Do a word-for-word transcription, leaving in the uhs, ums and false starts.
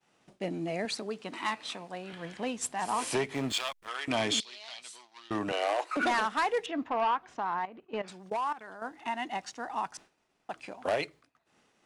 in there so we can actually release that oxygen. Thickens up very nicely, yes. Kind of a roux now. Now, hydrogen peroxide is water and an extra oxygen molecule. Right.